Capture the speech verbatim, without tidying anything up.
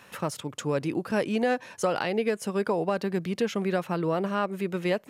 Infrastruktur. Die Ukraine soll einige zurückeroberte Gebiete schon wieder verloren haben. Wie bewerten